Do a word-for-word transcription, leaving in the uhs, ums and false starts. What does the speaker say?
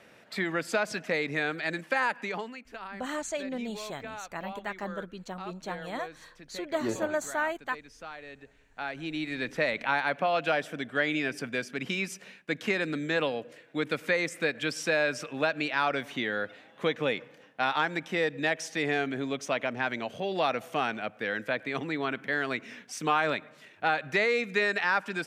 to resuscitate him, and in fact the only time bahasa Indonesian sekarang kita akan berbincang-bincang ya. Sudah selesai tak Uh, he needed to take. I, I apologize for the graininess of this, but he's the kid in the middle with the face that just says, "Let me out of here quickly." Uh, I'm the kid next to him who looks like I'm having a whole lot of fun up there. In fact, the only one apparently smiling. Uh, Dave then, after the